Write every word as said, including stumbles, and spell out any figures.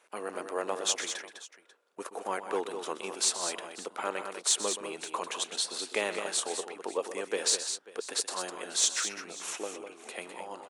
I remember another street, with quiet buildings on either side, and the panic that smote me into consciousness as again I saw the people of the abyss, but this time in a stream that flowed and came on.